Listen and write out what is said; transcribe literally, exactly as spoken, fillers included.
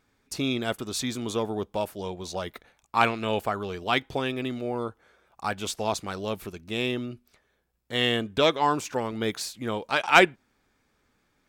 after the season was over with Buffalo was like, I don't know if I really like playing anymore. I just lost my love for the game. And Doug Armstrong makes, you know, I, I